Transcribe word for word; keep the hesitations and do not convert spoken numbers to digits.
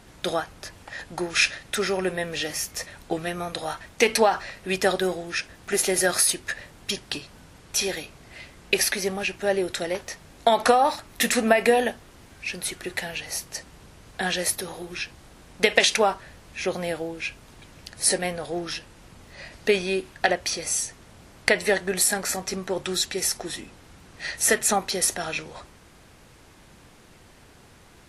droite, gauche, toujours le même geste, au même endroit. Tais-toi, huit heures de rouge, plus les heures sup, piquer, tirer. Excusez-moi, je peux aller aux toilettes? Encore? Tu te fous de ma gueule? Je ne suis plus qu'un geste. Un geste rouge. Dépêche-toi, journée rouge. Semaine rouge. Payé à la pièce. quatre virgule cinq centimes pour douze pièces cousues. sept cents pièces par jour.